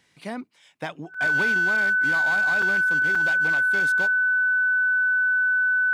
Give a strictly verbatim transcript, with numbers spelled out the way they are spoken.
Cam, that w- we learned, you know, I, I learned from people that when I first got